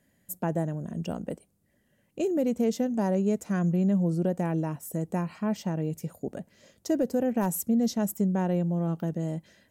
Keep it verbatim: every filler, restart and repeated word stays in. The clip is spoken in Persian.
بدنمون انجام بدیم. این مدیتیشن برای تمرین حضور در لحظه در هر شرایطی خوبه. چه به طور رسمی نشستین برای مراقبه